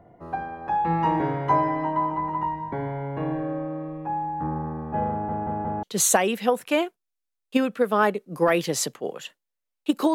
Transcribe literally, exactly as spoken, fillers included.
To save healthcare, he would provide greater support. He called